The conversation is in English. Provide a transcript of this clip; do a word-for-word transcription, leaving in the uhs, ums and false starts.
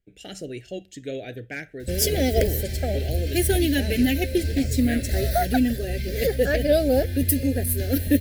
possibly hope to go either backwards or forward. 혜선이가 맨날 햇빛 비치면 자기 가리는 거야. 아, 그런 거야? 그 두고 갔어.